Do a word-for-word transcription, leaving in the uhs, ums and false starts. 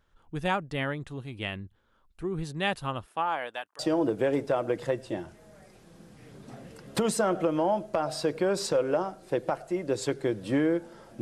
without daring to look again, threw his net on a fire that burned. De véritables chrétiens. Tout simplement parce que cela fait partie de ce que Dieu